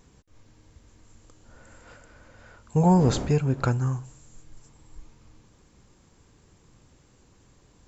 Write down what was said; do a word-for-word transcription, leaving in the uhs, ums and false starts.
голос первый канал